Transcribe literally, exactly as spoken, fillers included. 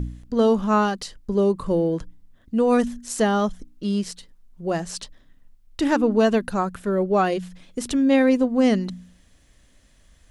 blow hot, blow cold, north, south, east, west. To have a weathercock for a wife is to marry the wind.